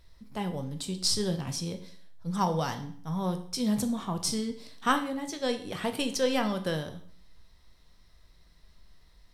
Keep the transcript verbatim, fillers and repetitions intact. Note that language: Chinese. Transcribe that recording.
带我们去吃了哪些很好玩，然后竟然这么好吃啊！原来这个还可以这样的